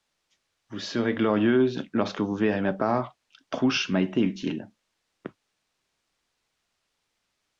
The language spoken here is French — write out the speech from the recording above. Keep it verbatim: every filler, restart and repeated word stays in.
Vous serez glorieuse lorsque vous verrez ma part. Trouche m'a été utile.